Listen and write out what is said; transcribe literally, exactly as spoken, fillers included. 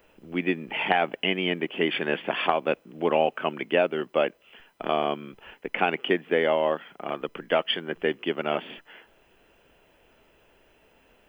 we didn't have any indication as to how that would all come together, but um, the kind of kids they are, uh, the production that they've given us,